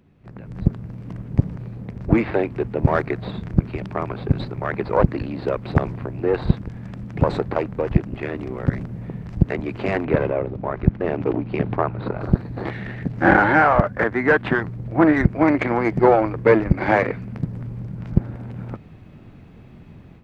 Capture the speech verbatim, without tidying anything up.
We think that the markets, we can't promise this, the markets ought to ease up some from this, plus a tight budget in January. And you can get it out of the market then, but we can't promise that. Now, how, have you got your, when, you, when can we go on the billion and a half?